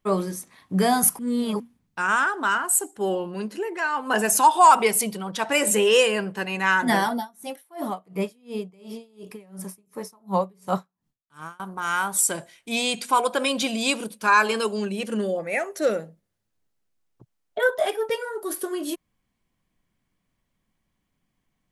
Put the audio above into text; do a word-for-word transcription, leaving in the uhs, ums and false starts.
Roses, Guns, Queen. Ah, massa, pô, muito legal. Mas é só hobby, assim, tu não te apresenta nem nada. Não, não, sempre foi hobby. Desde, desde criança, assim, foi só um hobby só. Ah, massa. E tu falou também de livro, tu tá lendo algum livro no momento? Eu, é que eu tenho um costume de